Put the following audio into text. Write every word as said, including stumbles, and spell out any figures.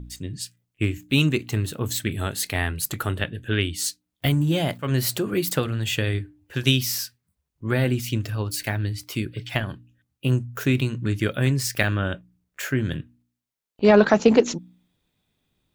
listeners who've been victims of sweetheart scams to contact the police. And yet, from the stories told on the show, police rarely seem to hold scammers to account, including with your own scammer, Truman. Yeah, look, I think it's